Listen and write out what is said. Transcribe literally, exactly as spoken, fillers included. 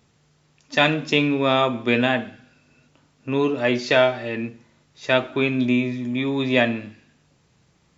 Chan Cheng Wah Bernard, Noor Aishah and Shangguan Li Liuyun